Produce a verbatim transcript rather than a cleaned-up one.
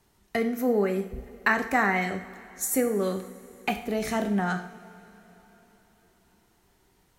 Yn fwy, ar gael, sylw, edrych arno.